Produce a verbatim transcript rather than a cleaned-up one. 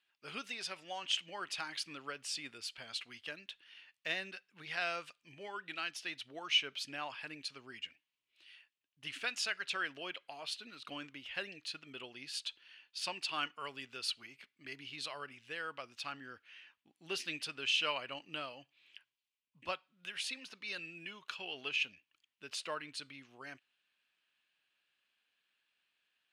The Houthis have launched more attacks in the Red Sea this past weekend, and we have more United States warships now heading to the region. Defense Secretary Lloyd Austin is going to be heading to the Middle East sometime early this week. Maybe he's already there by the time you're listening to this show, I don't know. But there seems to be a new coalition that's starting to be ramped.